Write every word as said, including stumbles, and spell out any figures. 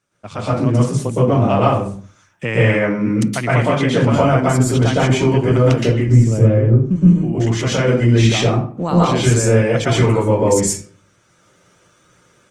אחת המדינות הצפופות במערב. אני יכול להגיד שנכון ל-אלפיים עשרים ושתיים שיעור הפריון הכללי בישראל הוא שלושה ילדים לאישה, שזה השיעור הגבוה ב-או אי סי די.